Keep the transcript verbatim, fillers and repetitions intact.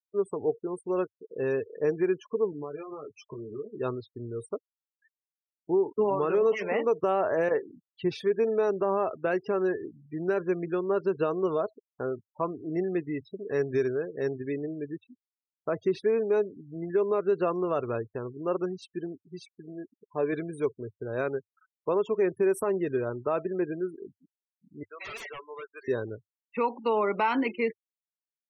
bilmiyorsam okyanus olarak e, en derin çukur da Mariana Çukuru'ydu. Yanlış bilmiyorsam. Bu Doğru, Mariana evet. Çukuru'nda daha e, keşfedilmeyen daha belki hani binlerce milyonlarca canlı var. Yani tam inilmediği için en derine, en dibe inilmediği için daha keşfedilmeyen milyonlarca canlı var belki. Yani bunlardan hiçbirinin hiçbirinin haberimiz yok mesela. Yani bana çok enteresan geliyor yani. Daha bilmediğiniz milyonlarca canlı olabilir yani. Çok doğru. Ben de kesin